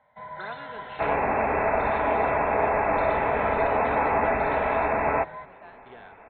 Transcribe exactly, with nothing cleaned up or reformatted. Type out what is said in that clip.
Rather than yeah.